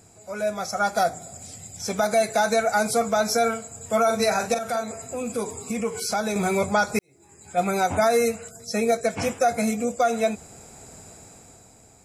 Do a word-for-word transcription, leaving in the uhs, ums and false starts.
oleh masyarakat. Sebagai kader Ansor Banser, orang diajarkan untuk hidup saling menghormati dan menghargai sehingga tercipta kehidupan yang